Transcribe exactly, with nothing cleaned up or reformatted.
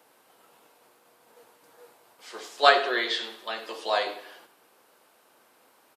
for flight duration, length of flight,